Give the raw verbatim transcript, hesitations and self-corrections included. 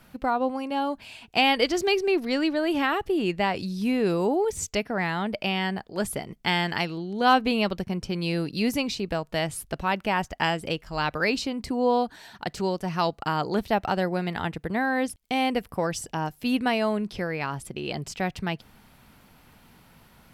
you probably know. And it just makes me really, really happy that you stick around and listen. And I love being able to continue using She Built This, the podcast, as a collaboration tool, a tool to help uh, lift up other women entrepreneurs, and of course, uh, feed my own curiosity and stretch my